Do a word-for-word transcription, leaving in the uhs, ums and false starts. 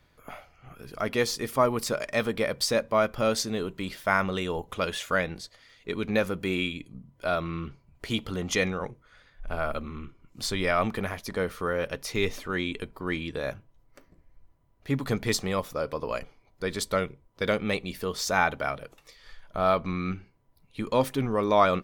I guess if I were to ever get upset by a person, it would be family or close friends. It would never be um, people in general. Um, so yeah, I'm going to have to go for a, a tier three agree there. People can piss me off though, by the way. They just don't, they don't make me feel sad about it. Um, you often rely on